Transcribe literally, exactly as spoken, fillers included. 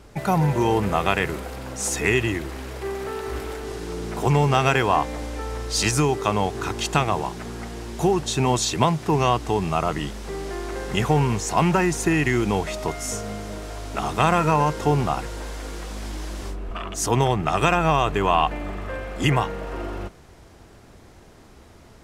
山間部を流れる清流。この流れは静岡の柿田川、高知の四万十川と並び、日本三大清流の一つ長良川となる。その長良川では今